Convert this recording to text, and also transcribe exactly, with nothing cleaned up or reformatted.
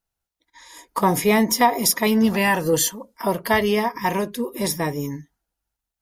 Konfiantza eskaini behar duzu, aurkaria harrotu ez dadin.